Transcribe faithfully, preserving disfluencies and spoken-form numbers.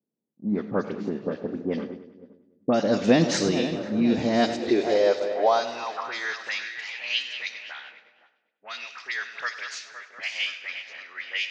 your purposes at the beginning. But eventually, you have to have one clear thing to hang things on, one clear purpose to hang things and relate